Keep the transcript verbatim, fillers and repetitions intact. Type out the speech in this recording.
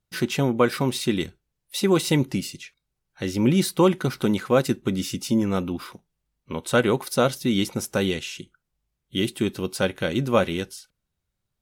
больше, чем в большом селе, всего семь тысяч, а земли столько, что не хватит по десятине на душу. Но царек в царстве есть настоящий. Есть у этого царька и дворец,